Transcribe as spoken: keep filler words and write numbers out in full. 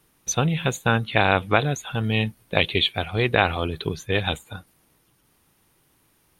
کسانی هستند که اول از همه در کشورهای در حال توسعه هستند